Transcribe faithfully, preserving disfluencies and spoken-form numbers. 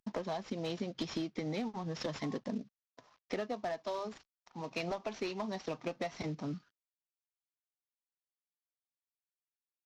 personas sí me dicen que sí tenemos nuestro acento también. Creo que para todos, como que no percibimos nuestro propio acento, ¿no?